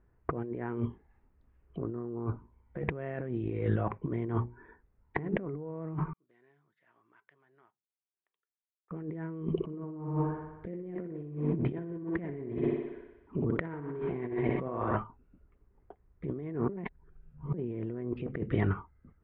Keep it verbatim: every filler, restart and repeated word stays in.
Twon yang onongo pe twero yer lok meno ento lworo bene ocako make manok twon yang onongo pe mito ni dyangi mukene-ni gutam ni en egoro pi meno yer lweny ki pipino.